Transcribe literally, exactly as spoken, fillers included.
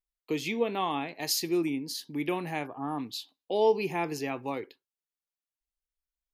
Because you and I, as civilians, we don't have arms. All we have is our vote.